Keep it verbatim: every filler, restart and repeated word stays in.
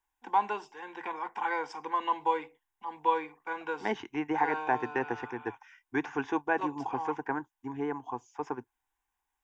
بانداز، لان دي كانت اكتر حاجه بستخدمها نمباي نمباي بانداز. ماشي، دي دي حاجات بتاعت الداتا، شكل الداتا. بيوتيفول سوب بقى دي بالظبط اه. مخصصه كمان، دي هي مخصصه